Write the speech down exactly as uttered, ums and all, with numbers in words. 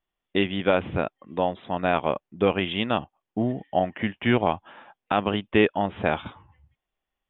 est vivace dans son aire d'origine ou en culture abritée en serre.